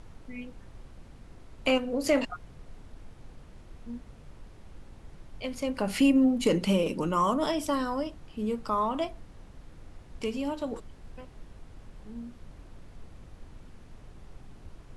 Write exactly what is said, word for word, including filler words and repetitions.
Đấy. Em cũng xem em xem cả phim chuyển thể của nó nữa hay sao ấy, hình như có đấy. Tiếng Chi hót cho bụi. Ừ.